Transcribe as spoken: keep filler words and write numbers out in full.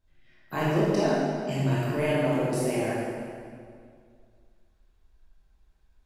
I looked up, and my grandmother was there.